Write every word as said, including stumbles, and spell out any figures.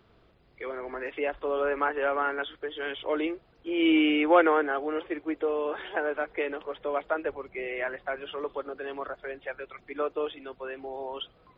que bueno, como decías, todo lo demás llevaban las suspensiones all-in. Y bueno, en algunos circuitos la verdad es que nos costó bastante porque al estar yo solo pues no tenemos referencias de otros pilotos y no podemos